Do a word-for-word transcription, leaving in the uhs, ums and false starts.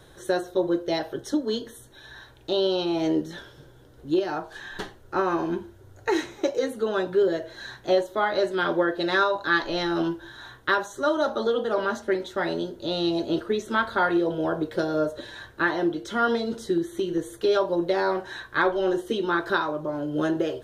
successful with that for two weeks. And yeah, um, it's going good. As far as my working out, I am, I've slowed up a little bit on my strength training and increased my cardio more because I am determined to see the scale go down. I want to see my collarbone one day.